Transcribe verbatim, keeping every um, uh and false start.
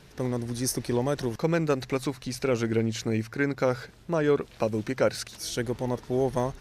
Pełna dwudziestu kilometrów. Komendant placówki Straży Granicznej w Krynkach, major Paweł Piekarski, z czego ponad połowa